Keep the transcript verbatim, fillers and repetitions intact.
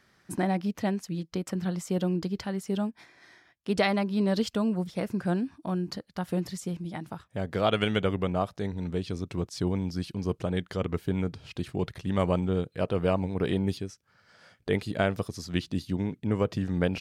Das sind Energietrends wie Dezentralisierung, Digitalisierung. Geht der Energie in eine Richtung, wo wir helfen können, und dafür interessiere ich mich einfach. Ja, gerade wenn wir darüber nachdenken, in welcher Situation sich unser Planet gerade befindet, Stichwort Klimawandel, Erderwärmung oder ähnliches, denke ich einfach, es ist wichtig, jungen, innovativen Menschen